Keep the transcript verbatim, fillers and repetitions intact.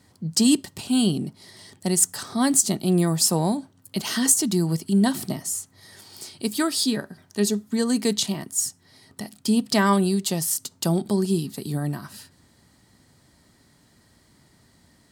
deep pain that is constant in your soul, it has to do with enoughness. If you're here, there's a really good chance that deep down you just don't believe that you're enough.